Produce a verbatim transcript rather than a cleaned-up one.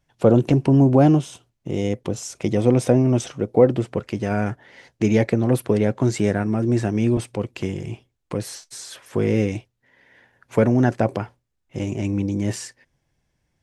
Fueron tiempos muy buenos, eh, pues que ya solo están en nuestros recuerdos, porque ya diría que no los podría considerar más mis amigos, porque pues fue, fueron una etapa en, en mi niñez.